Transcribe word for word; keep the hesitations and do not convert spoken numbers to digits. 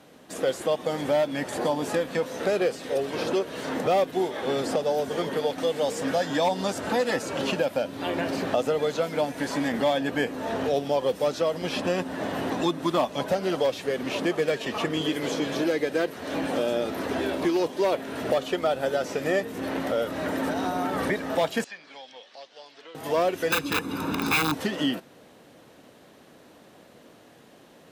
Verstappen və Meksikalı Sergio Perez olmuşdu və bu e, sadaladığım pilotlar arasında yalnız Perez iki dəfə Azərbaycan Grand Prix'sinin qalibi olmağı bacarmışdı. Bu, bu da ötən il baş vermişdi. Belə ki, iki min iyirmi üçüncü ilə qədər e, pilotlar Bakı mərhələsini e, bir Bakı sindromu adlandırırdılar. Belə ki, altı il